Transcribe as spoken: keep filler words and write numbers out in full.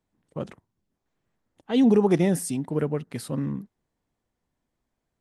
Cuatro. Hay un grupo que tienen cinco, pero porque son